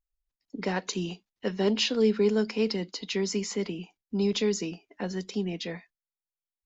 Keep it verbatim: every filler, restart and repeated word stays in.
Gatty eventually relocated to Jersey City, New Jersey as a teenager.